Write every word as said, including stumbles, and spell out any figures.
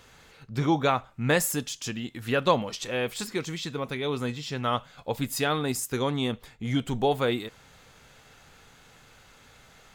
Druga, message, czyli wiadomość. E, wszystkie oczywiście te materiały znajdziecie na oficjalnej stronie YouTube'owej